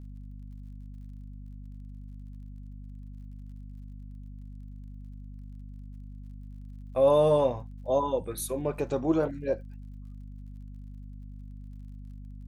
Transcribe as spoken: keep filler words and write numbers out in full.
اه اه، بس هم كتبوا لنا.